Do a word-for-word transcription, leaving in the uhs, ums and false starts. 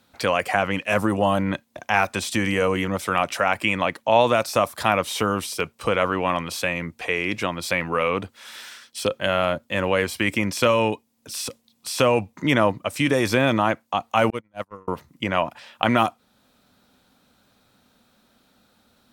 to like having everyone at the studio, even if they're not tracking, like all that stuff kind of serves to put everyone on the same page, on the same road, so uh, in a way of speaking. So, so, so you know, a few days in, I, I, I would never, you know, I'm not,